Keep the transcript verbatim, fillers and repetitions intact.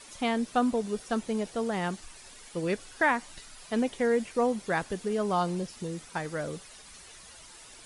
His hand fumbled with something at the lamp, the whip cracked, and the carriage rolled rapidly along the smooth high road.